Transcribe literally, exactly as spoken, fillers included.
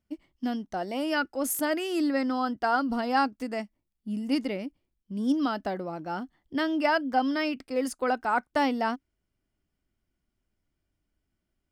ನನ್ ತಲೆ ಯಾಕೋ ಸರಿ ಇಲ್ವೇನೋ ಅಂತ ಭಯ ಆಗ್ತಿದೆ. ಇಲ್ದಿದ್ರೆ ನೀನ್ ಮಾತಾಡ್ವಾಗ ನಂಗ್ಯಾಕ್ ಗಮ್ನ ಇಟ್ ಕೇಳಿಸ್ಕೊಳಕ್ ಆಗ್ತಾ ಇಲ್ಲ?